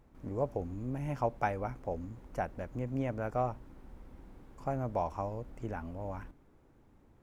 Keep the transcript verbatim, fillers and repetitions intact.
หรือว่าผมไม่ให้เขาไปวะผมจัดแบบเงียบๆแล้วก็ค่อยมาบอกเขาทีหลังว่าวะ